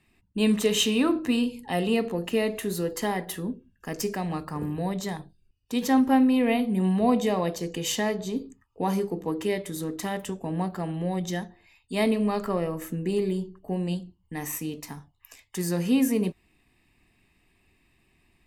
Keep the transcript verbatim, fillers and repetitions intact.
Ni mcheshi yupi aliyepokea tuzo tatu katika mwaka mmoja? Ticha Mpamire ni mmoja wa wachekeshaji kuwahi kupokea tuzo tatu kwa mwaka mmoja, yani mwaka wa elfu mbili kumi na sita. Tuzo hizi ni